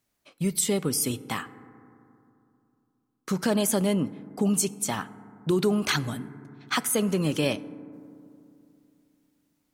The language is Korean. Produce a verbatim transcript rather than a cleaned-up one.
유추해 볼 수 있다. 북한에서는 공직자, 노동당원, 학생 등에게